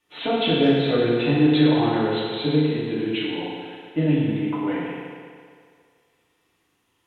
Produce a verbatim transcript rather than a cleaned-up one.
Such events are intended to honor a specific individual in a unique way.